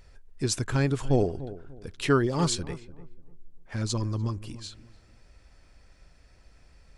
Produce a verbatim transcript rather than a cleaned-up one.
is the kind of hold that curiosity has on the monkeys.